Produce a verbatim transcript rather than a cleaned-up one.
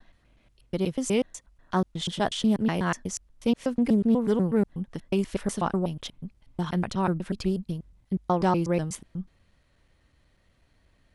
But if it is, I'll just shut my eyes, think of me little room, the faith of her arranging, the hundred are every teaching, and all dies rhythms them.